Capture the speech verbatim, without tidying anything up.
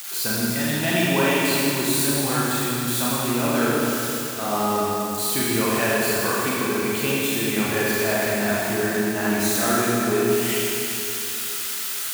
And in many ways, he was similar to some of the other um, studio heads, or people that became studio heads back in that period. And he started with